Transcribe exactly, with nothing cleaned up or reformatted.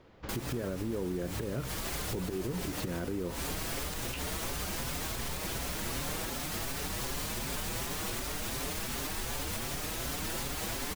ki pyera aryo wiye adek obedo i ceng aryo.